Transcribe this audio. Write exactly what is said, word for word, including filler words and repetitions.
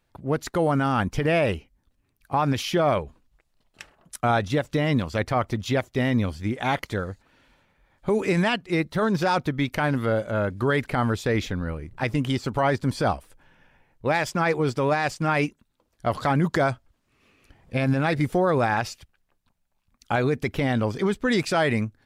what's going on today on the show. Uh, Jeff Daniels. I talked to Jeff Daniels, the actor, who in that it turns out to be kind of a, a great conversation, really. I think he surprised himself. Last night was the last night of Hanukkah, and the night before last, I lit the candles. It was pretty exciting.